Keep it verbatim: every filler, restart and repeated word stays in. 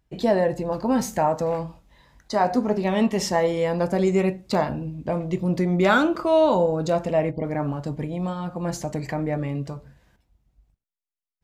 Chiederti, ma com'è stato? Cioè, tu praticamente sei andata lì dire- cioè, da- di punto in bianco o già te l'hai riprogrammato prima? Com'è stato il cambiamento?